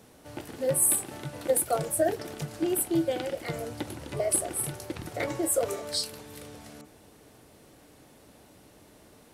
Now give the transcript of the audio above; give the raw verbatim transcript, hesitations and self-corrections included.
this, this concert. Please be there and bless us. Thank you so much.